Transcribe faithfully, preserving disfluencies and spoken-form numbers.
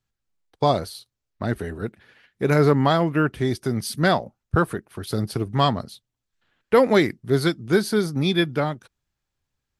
Plus, my favorite, it has a milder taste and smell, perfect for sensitive mamas. Don't wait. Visit this is needed dot com.